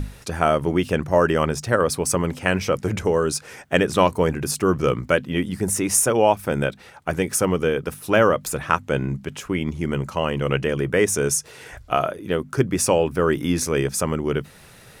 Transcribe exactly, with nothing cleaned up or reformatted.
to have a weekend party on his terrace, well, someone can shut their doors and it's not going to disturb them. But you know, you can see so often that I think some of the, the flare-ups that happen between humankind on a daily basis, uh, you know, could be solved very easily if someone would have